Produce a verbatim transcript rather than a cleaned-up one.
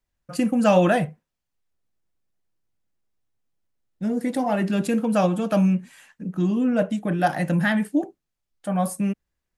Chiên không dầu đấy. Ừ, thế cho vào đấy là chiên không dầu cho tầm, cứ lật đi quật lại tầm hai mươi phút cho nó